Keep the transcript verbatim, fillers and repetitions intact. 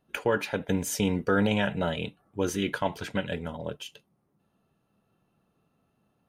torch had been seen burning at night, was the accomplishment acknowledged.